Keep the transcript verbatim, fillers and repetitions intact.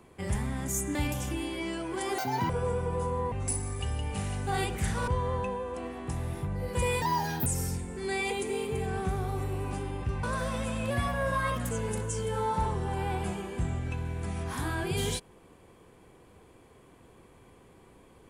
Last night here with you, like how minutes maybe all I liked it your way, how you